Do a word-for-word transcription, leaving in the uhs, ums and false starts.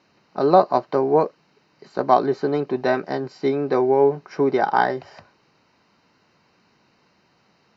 A lot of the work is about listening to them and seeing the world through their eyes